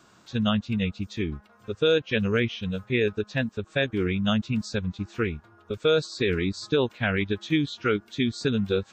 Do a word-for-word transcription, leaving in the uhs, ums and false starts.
to nineteen eighty-two. The third generation appeared the tenth of February nineteen seventy-three. The first series still carried a two-stroke two-cylinder